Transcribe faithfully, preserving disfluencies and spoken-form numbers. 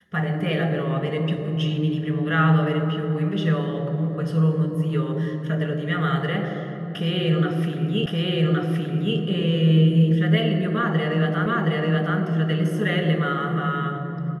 Parentela però, avere più cugini di primo grado, avere più... Invece ho comunque solo uno zio, fratello di mia madre, che non ha figli, che non ha figli e i fratelli, mio padre aveva, ta- padre aveva tanti fratelli e sorelle, ma